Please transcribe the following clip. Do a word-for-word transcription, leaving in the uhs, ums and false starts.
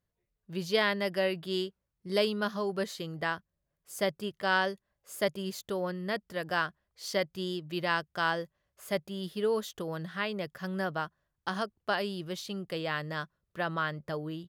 ꯕꯤꯖꯌꯅꯒꯔꯒꯤ ꯂꯩꯃꯍꯧꯕꯁꯤꯡꯗ ꯁꯇꯤꯀꯥꯜ, ꯁꯇꯤ stone ꯅꯠꯇ꯭ꯔꯒ ꯁꯇꯤ ꯕꯤꯔꯥꯛꯀꯥꯜ, ꯁꯇꯤ hero stone ꯍꯥꯏꯅ ꯈꯪꯅꯕ ꯑꯍꯛꯄ ꯑꯏꯕꯁꯤꯡ ꯀꯌꯥꯅ ꯄ꯭ꯔꯃꯥꯟ ꯇꯧꯏ꯫